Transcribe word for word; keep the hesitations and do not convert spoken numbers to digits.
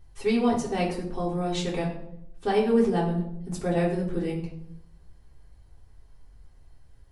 three whites of eggs with pulverised sugar, flavour with lemon and spread over the pudding.